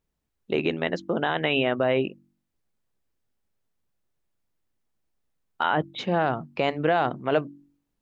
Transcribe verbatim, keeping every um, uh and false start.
लेकिन मैंने सुना नहीं है भाई। अच्छा, कैनबरा मतलब